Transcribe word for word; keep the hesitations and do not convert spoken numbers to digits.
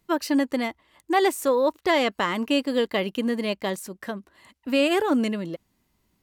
ഉച്ചഭക്ഷണത്തിന് നല്ല സോഫ്റ്റ് ആയ പാൻകേക്കുകൾ കഴിക്കുന്നതിനേക്കാൾ സുഖം വേറൊന്നിനുമില്ല.